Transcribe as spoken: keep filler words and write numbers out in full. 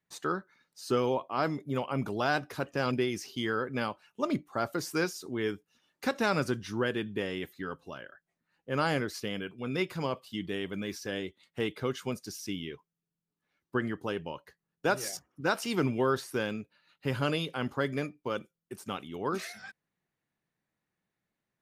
So I'm, you know, I'm glad Cut Down Day's here. Now, let me preface this with Cut Down is a dreaded day if you're a player. And I understand it. When they come up to you, Dave, and they say, hey, coach wants to see you. Bring your playbook. That's yeah. that's even worse than, hey, honey, I'm pregnant, but it's not yours.